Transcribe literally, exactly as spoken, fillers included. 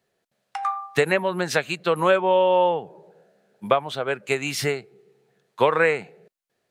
Tenemos mensajito nuevo. Vamos a ver qué dice. Corre.